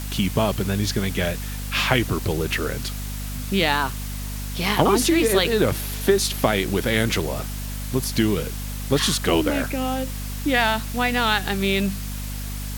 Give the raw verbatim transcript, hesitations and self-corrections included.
keep up, and then he's going to get hyper belligerent. Yeah. Yeah, I Andre's see like in a fist fight with Angela. Let's do it. Let's just go oh there. Oh my god. Yeah, why not? I mean,